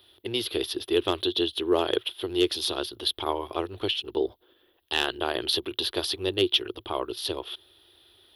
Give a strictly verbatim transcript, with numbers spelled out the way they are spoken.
In these cases, the advantages derived from the exercise of this power are unquestionable, and I am simply discussing the nature of the power itself.